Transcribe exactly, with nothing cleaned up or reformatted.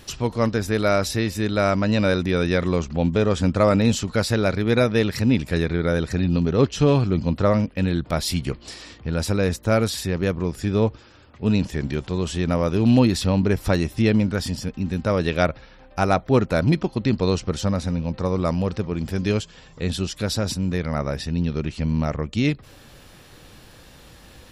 Poco antes de las seis de la mañana del día de ayer, los bomberos entraban en su casa en la Ribera del Genil, calle Ribera del Genil número ocho, lo encontraban en el pasillo. En la sala de estar se había producido un incendio, todo se llenaba de humo y ese hombre fallecía mientras intentaba llegar a la puerta. En muy poco tiempo, dos personas han encontrado la muerte por incendios en sus casas de Granada. Ese niño de origen marroquí